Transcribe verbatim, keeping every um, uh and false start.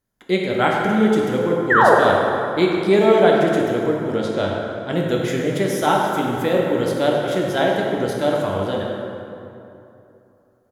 एक राष्ट्रीय चित्रपट पुरस्कार, एक केरळ राज्य चित्रपट पुरस्कार आनी दक्षिणेचे सात फिल्मफेअर पुरस्कार अशे जायते पुरस्कार फावो जाल्यात.